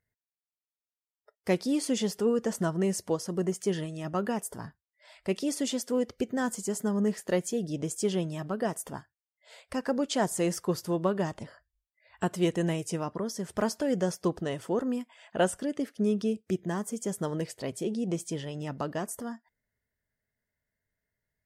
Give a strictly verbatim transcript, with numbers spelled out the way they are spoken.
Какие существуют основные способы достижения богатства? Какие существуют пятнадцать основных стратегий достижения богатства? Как обучаться искусству богатых? Ответы на эти вопросы в простой и доступной форме раскрыты в книге «пятнадцать основных стратегий достижения богатства»